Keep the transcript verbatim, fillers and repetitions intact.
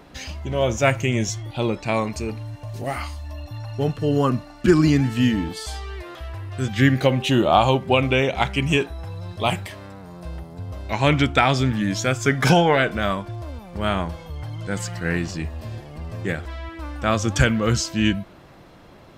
You know what? Zach King is hella talented. Wow. one point one billion views. This dream come true. I hope one day I can hit like one hundred thousand views. That's the goal right now. Wow. That's crazy. Yeah. That was the ten most viewed.